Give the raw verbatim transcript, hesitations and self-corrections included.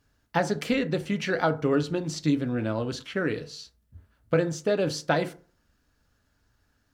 As a kid, the future outdoorsman Steven Rinella was curious. But instead of stifling